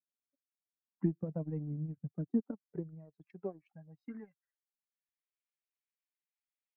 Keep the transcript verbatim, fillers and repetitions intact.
При подавлении мирных протестов применяется чудовищное насилие.